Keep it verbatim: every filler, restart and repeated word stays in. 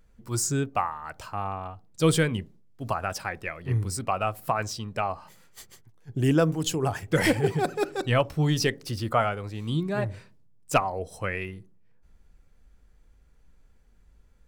不是把它，就算你不把它拆掉，嗯、也不是把它翻新到你认不出来。对，你要铺一些奇奇怪怪的东西，你应该找回